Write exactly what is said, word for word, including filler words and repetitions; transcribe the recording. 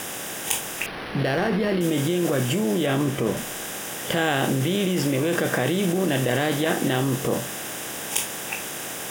Daraja limejengwa juu ya mto. Taa mbili zimeweka karibu na daraja na mto.